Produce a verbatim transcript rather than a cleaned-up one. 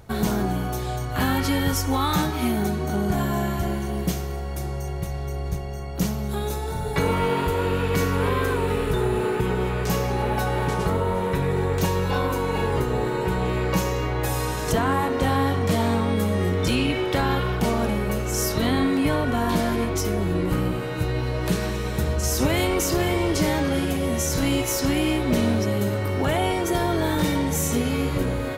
I just want him alive. Dive, dive down in the deep dark water, swim your body to me. Swing, swing gently, the sweet, sweet music.